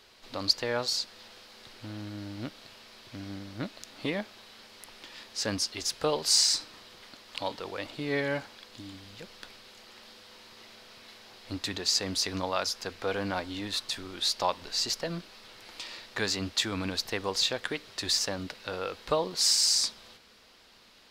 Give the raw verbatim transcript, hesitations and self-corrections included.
downstairs, mm-hmm. Mm-hmm. here, sends its pulse all the way here, yep, into the same signal as the button I used to start the system. Goes into a monostable circuit to send a pulse,